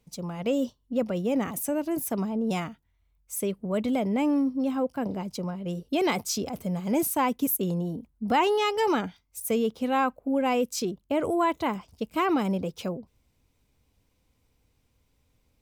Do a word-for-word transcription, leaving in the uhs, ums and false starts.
gajimare ya bayyana a sararin samaniya. Sai kuwa dilan nan ya hau kan gajimare yana ci a tunaninsa kitse ne. Bayan ya gama sai ya kira kura ya ce, ‘yar uwata ki kama ni da kyau.